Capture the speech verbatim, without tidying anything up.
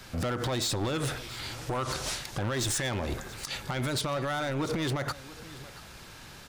a better place to live, work, and raise a family. I'm Vince Malagrana, and with me is my